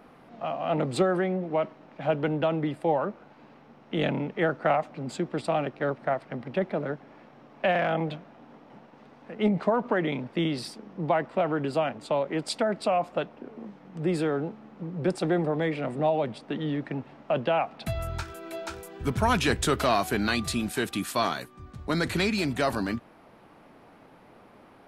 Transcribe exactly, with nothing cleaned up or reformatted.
uh, on observing what had been done before in aircraft and supersonic aircraft in particular, and incorporating these by clever design. So it starts off that these are bits of information, of knowledge that you can adapt. The project took off in nineteen fifty-five when the Canadian government